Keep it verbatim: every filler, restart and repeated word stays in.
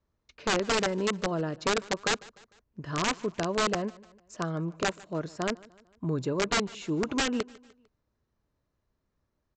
खेळगड्यांनी बॉलाचेर फकत धा फुटांवयल्यान सामक्या फोर्सान म्हजेवटेन शूट मारली.